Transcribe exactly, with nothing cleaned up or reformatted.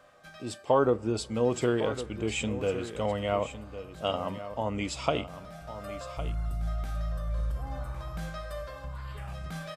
is part of this military part expedition this military that is going out, is going um, out on these hikes. Um, on these hikes.